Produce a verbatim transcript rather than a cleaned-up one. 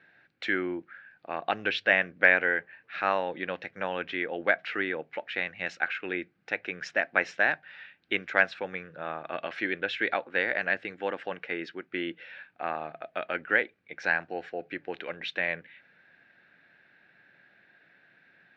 to uh, understand better how you know technology or Web three or blockchain has actually taken step by step in transforming uh, a, a few industry out there. And I think Vodafone case would be uh, a, a great example for people to understand